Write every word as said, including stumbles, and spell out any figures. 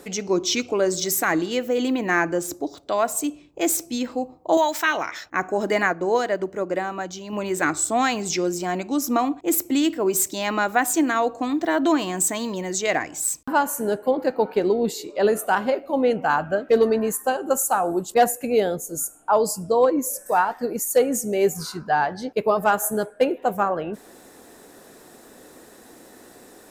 de gotículas de saliva eliminadas por tosse, espirro ou ao falar. A coordenadora do programa de imunizações, Josiane Guzmão, explica o esquema vacinal contra a doença em Minas Gerais. A vacina contra a coqueluche, ela está recomendada pelo Ministério da Saúde para as crianças aos dois, quatro e seis meses de idade, que é com a vacina pentavalente.